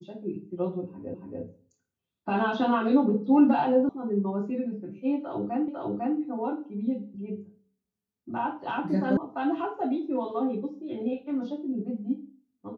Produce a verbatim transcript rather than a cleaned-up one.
شكل الاستيراد والحاجات الحاجات دي. فأنا عشان أعمله بالطول بقى لازم أصلًا المواسير اللي في الحيط أو كان أو كان حوار كبير جدًا. قعدت قعدت سنة فأنا حاسة بيكِ والله، بُصّي يعني هي مشاكل البيت دي